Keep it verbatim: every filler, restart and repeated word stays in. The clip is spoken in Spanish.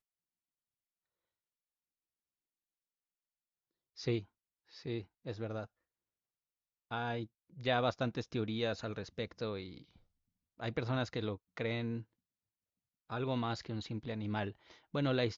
Sí, sí, es verdad. Hay ya bastantes teorías al respecto y hay personas que lo creen algo más que un simple animal. Bueno, la